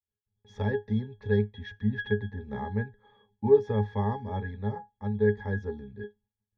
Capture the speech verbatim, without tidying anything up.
Seitdem trägt die Spielstätte den Namen "Ursa Farm Arena" an der Kaiserlinde.